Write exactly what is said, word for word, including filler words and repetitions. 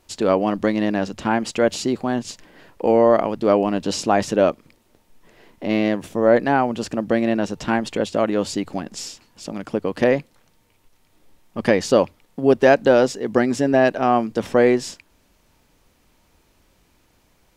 Do I want to bring it in as a time stretch sequence, or do I want to just slice it up? And for right now, I'm just going to bring it in as a time stretched audio sequence. So I'm going to click OK. Okay, so what that does, it brings in that um, the phrase